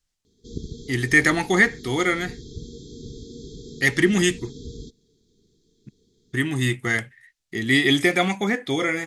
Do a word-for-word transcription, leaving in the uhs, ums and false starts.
Ele tem até uma corretora, né? É Primo Rico. Primo Rico, é. Ele, ele tem até uma corretora, né?